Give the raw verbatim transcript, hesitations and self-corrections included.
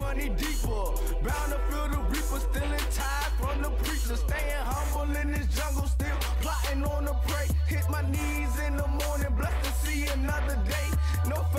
money deeper. Bound to feel the reaper, stealing ties from the preacher. Staying humble in this jungle, still plotting on the prey. Hit my knees in the morning, blessed to see another day. No